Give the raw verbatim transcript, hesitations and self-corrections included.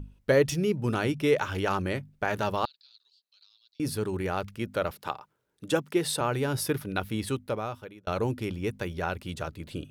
پیٹھنی بُنائی کے احیاء میں پیداوار کا رخ برآمدی ضروریات کی طرف تھا جبکہ ساڑیاں صرف نفیس الطبع خریداروں کے لیے تیار کی جاتی تھیں۔